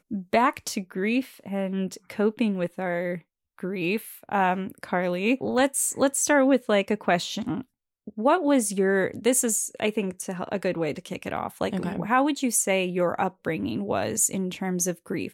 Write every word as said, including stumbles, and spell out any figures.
back to grief and coping with our grief. Um, Carly, let's let's start with like a question. What was your, this is, I think, to, a good way to kick it off. Like, okay. How would you say your upbringing was in terms of grief?